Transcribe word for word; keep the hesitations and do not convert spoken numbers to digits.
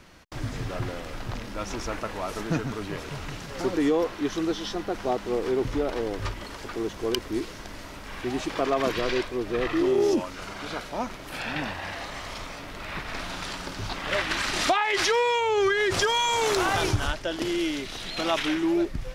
Dal, dal sessantaquattro che c'è il progetto. Senti, io, io sono del sessantaquattro, ero qui a, eh, sotto le scuole qui, quindi si parlava già dei progetti. Oh, cosa fa? Mm. Vai giù, vai giù! Natalie, quella blu.